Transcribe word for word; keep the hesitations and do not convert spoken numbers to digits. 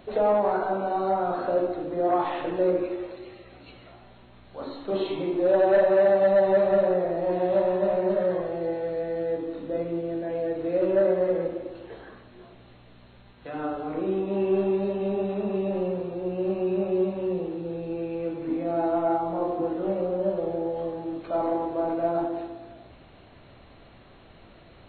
وأنا أخذت برحلك واستشهدت بين يديك يا غريب يا مظلوم كربلاء.